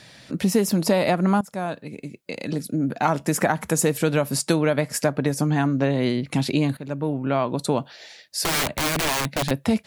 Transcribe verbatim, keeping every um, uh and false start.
Precis som du säger, även om man ska, liksom, alltid ska akta sig för att dra för stora växlar på det som händer i kanske enskilda bolag och så, så är det kanske ett tecken